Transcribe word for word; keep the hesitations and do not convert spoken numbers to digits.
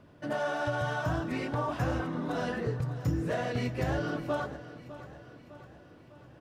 بمحمد ذلك الفضل